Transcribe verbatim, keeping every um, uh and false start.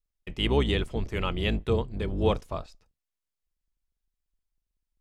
objetivo y el funcionamiento de WordFast.